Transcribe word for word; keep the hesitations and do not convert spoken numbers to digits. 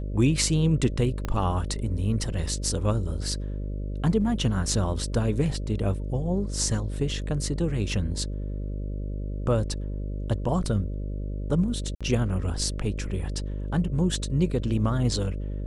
We seem to take part in the interests of others, and imagine ourselves divested of all selfish considerations. But at bottom, the most generous patriot and most niggardly miser